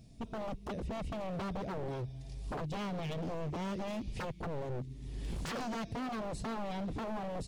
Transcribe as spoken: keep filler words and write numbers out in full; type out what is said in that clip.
التأفيف من باب أولى وجامع الإيذاء في كل. وإذا كان مساويا فهو